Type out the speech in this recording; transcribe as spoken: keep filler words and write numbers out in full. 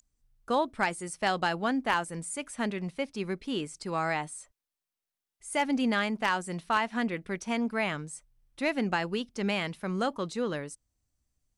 Gold prices fell by one thousand six hundred fifty rupees to Rs seventy-nine thousand five hundred per ten grams, driven by weak demand from local jewelers.